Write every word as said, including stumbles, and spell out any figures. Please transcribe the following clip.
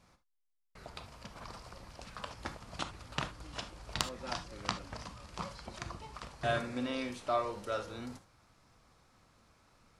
Um, my name is Darryl Breslin.